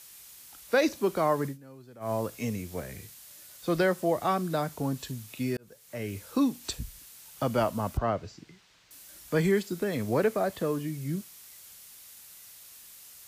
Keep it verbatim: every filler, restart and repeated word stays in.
Facebook already knows it all anyway. So therefore, I'm not going to give a hoot about my privacy. But here's the thing. What if I told you you